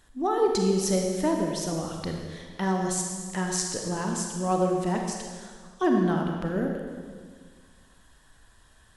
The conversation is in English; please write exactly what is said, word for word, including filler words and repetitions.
"Why do you say feather so often?" Alice asked at last, rather vexed. "I'm not a bird."